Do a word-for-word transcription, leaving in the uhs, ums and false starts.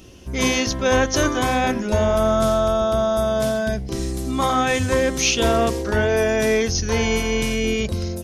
is better than life. My lips shall praise thee.